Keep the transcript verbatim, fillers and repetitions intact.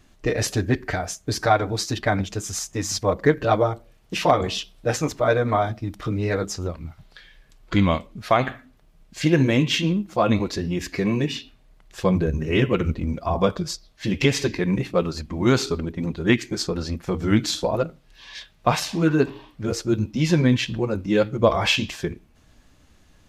Der erste Vidcast. Bis gerade wusste ich gar nicht, dass es dieses Wort gibt, aber ich freue mich. Lass uns beide mal die Premiere zusammen machen. Prima. Frank, viele Menschen, vor allem Hoteliers, kennen dich von der Nähe, weil du mit ihnen arbeitest. Viele Gäste kennen dich, weil du sie berührst, weil du mit ihnen unterwegs bist, weil du sie verwöhnst vor allem. Was würde, was würden diese Menschen wohl an dir überraschend finden?